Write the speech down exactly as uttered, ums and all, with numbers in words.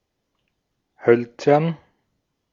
Hölzern